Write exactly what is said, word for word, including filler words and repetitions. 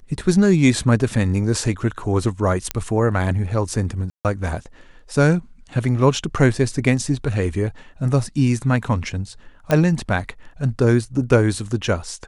It was no use my defending the sacred cause of rights before a man who held sentiments like that, so, having lodged a protest against his behaviour, and thus eased my conscience, I leant back and dozed the doze of the just.